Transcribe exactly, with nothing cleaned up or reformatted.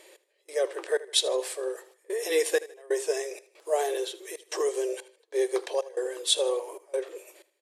you got to prepare yourself for anything and everything. Ryan is he's proven to be a good player, and so I,